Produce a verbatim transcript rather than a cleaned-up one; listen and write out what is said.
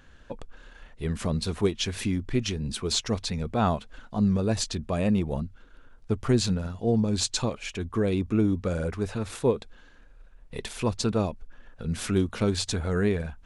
in front of which a few pigeons were strutting about, unmolested by anyone. The prisoner almost touched a grey-blue bird with her foot. It fluttered up and flew close to her ear.